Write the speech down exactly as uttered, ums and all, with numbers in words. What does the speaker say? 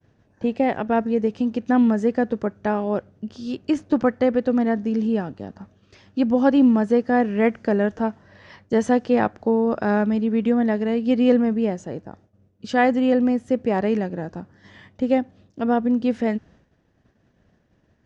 ठीक है। अब आप ये देखें कितना मज़े का दुपट्टा, और ये इस दुपट्टे पे तो मेरा दिल ही आ गया था। ये बहुत ही मज़े का रेड कलर था, जैसा कि आपको आ, मेरी वीडियो में लग रहा है, ये रियल में भी ऐसा ही था, शायद रियल में इससे प्यारा ही लग रहा था। ठीक है। अब आप इनकी फैन